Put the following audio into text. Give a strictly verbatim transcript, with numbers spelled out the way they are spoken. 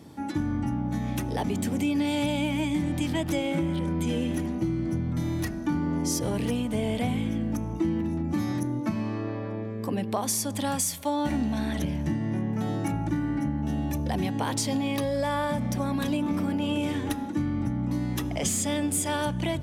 L'abitudine di vederti sorridere, come posso trasformare la mia pace nella tua malinconia e senza pretendere